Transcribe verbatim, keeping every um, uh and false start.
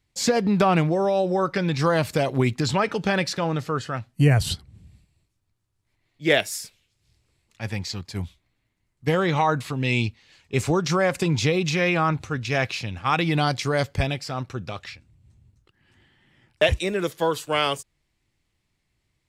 said and done, and we're all working the draft that week, does Michael Penix go in the first round? Yes. Yes. I think so, too. Very hard for me. If we're drafting J J on projection, how do you not draft Penix on production? That end of the first round,